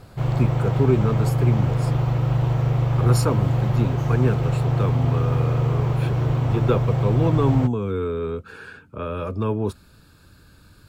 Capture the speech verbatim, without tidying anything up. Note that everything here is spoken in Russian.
к которой надо стремиться. А на самом-то деле понятно, что там э, еда по талонам, э, одного